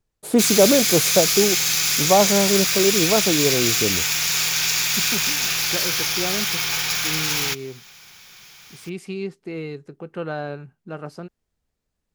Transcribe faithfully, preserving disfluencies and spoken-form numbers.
físicamente, o sea, tú bajas una escalera y vas a llegar al infierno. Claro, efectivamente. Eh, sí, sí, este, te encuentro la, la razón.